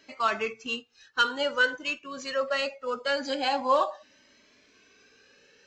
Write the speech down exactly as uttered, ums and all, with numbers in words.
Recorded थी। हमने one three to zero का एक टोटल जो है वो